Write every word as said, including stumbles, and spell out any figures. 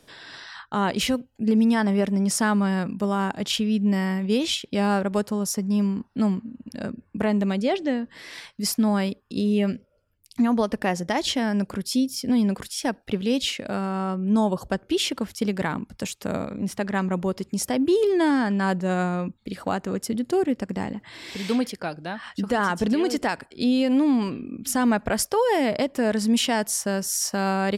Еще для меня, наверное, не самая была очевидная вещь. Я работала с одним, ну, брендом одежды весной, и у него была такая задача накрутить, ну не накрутить, а привлечь э, новых подписчиков в Telegram, потому что Instagram работает нестабильно, надо перехватывать аудиторию и так далее. Придумайте как, да? Что да, придумайте делать? Так. И, ну, самое простое — это размещаться с